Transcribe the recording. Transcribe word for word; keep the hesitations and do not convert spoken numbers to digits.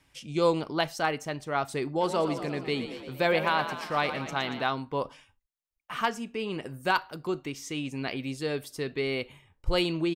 young left-sided centre-half, so it was always going to be very hard to try and tie him down. But has he been that good this season that he deserves to be playing week